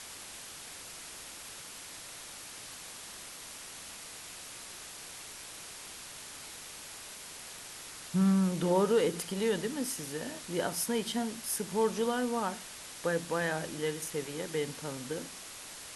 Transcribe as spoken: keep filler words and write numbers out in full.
Hmm, doğru etkiliyor değil mi sizi? Bir aslında içen sporcular var. Bay, bayağı ileri seviye benim tanıdığım.